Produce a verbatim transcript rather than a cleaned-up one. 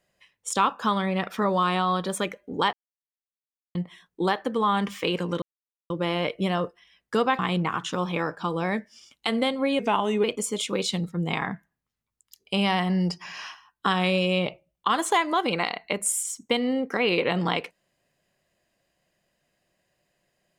stop coloring it for a while. Just like let, let the blonde fade a little, little bit, you know, go back to my natural hair color and then reevaluate the situation from there. And I honestly, I'm loving it. It's been great. And like,